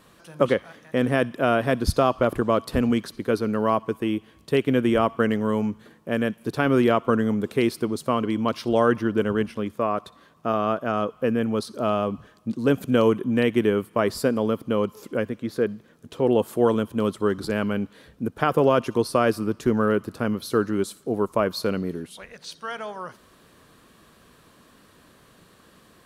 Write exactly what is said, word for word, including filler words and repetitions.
Okay, and had uh, had to stop after about ten weeks because of neuropathy, taken to the operating room, and at the time of the operating room, the case that was found to be much larger than originally thought, uh, uh, and then was uh, lymph node negative by sentinel lymph node. I think you said a total of four lymph nodes were examined. And the pathological size of the tumor at the time of surgery was over five centimeters. It spread over